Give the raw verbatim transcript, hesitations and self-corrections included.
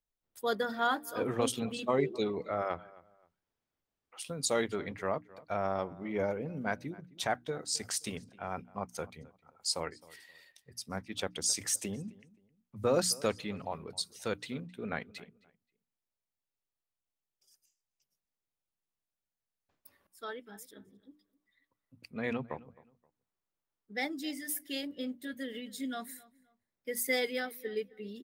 for the hearts Uh, of each Rosalind, sorry people. to uh, Rosalind, sorry to interrupt. Uh, we are in Matthew chapter sixteen, uh, not thirteen. Uh, sorry, it's Matthew chapter sixteen, verse thirteen onwards, thirteen to nineteen. Sorry, Pastor. No, no problem. When Jesus came into the region of Caesarea Philippi,